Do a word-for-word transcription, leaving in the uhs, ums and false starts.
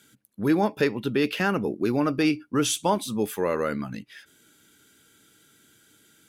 We want people to be accountable. We want to be responsible for our own money.